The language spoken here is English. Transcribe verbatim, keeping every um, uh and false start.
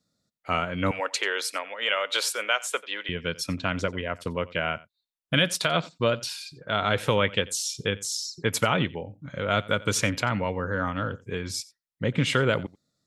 uh, no more tears, no more, you know, just, and that's the beauty of it sometimes that we have to look at. And it's tough, but uh, I feel like it's, it's, it's valuable at, at the same time while we're here on earth, is making sure that